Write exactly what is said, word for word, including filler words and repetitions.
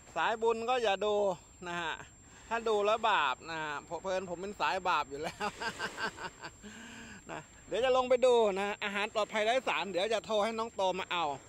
สายบุญก็อย่าดูนะฮะถ้าดูแล้วบาปนะฮะเพลินผมเป็นสายบาปอยู่แล้วนะเดี๋ยวจะลงไปดูนะอาหารปลอดภัยไร้สารเดี๋ยวจะโทรให้น้องโตมาเอา